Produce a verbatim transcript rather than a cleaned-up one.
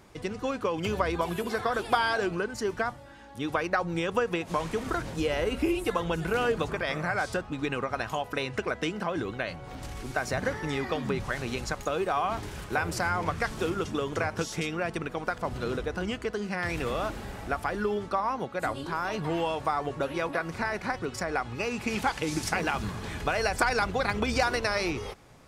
Chính cuối cùng như vậy bọn chúng sẽ có được ba đường lính siêu cấp. Như vậy đồng nghĩa với việc bọn chúng rất dễ khiến cho bọn mình rơi vào cái trạng thái là set beginner ra hop lane, tức là tiến thối lượng đàn. Chúng ta sẽ rất nhiều công việc khoảng thời gian sắp tới đó. Làm sao mà cắt cử lực lượng ra, thực hiện ra cho mình công tác phòng ngự là cái thứ nhất. Cái thứ hai nữa là phải luôn có một cái động thái hùa vào một đợt giao tranh, khai thác được sai lầm ngay khi phát hiện được sai lầm. Và đây là sai lầm của thằng Bizan đây này.